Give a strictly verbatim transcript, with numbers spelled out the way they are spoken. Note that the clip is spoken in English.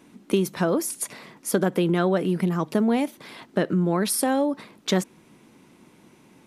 these posts so that they know what you can help them with, but more so just